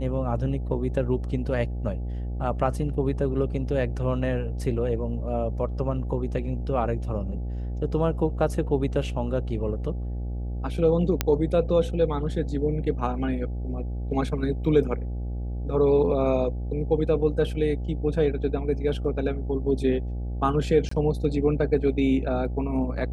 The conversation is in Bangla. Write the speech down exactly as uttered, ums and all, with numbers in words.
এবং আধুনিক কবিতার রূপ কিন্তু এক নয়। প্রাচীন কবিতাগুলো কিন্তু এক ধরনের ছিল এবং বর্তমান কবিতা কিন্তু আরেক ধরনের। তো তোমার কাছে কবিতার সংজ্ঞা কি বলতো? আসলে বন্ধু, কবিতা তো আসলে মানুষের জীবনকে ভা- মানে তোমার তোমার সামনে তুলে ধরে। ধরো, আহ তুমি কবিতা বলতে আসলে কি বোঝায়, এটা যদি আমাকে জিজ্ঞাসা করো তাহলে আমি বলবো যে মানুষের সমস্ত জীবনটাকে যদি আহ কোনো এক